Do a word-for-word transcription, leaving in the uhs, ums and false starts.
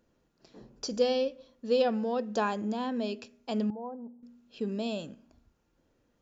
Today, they are more dynamic and more humane.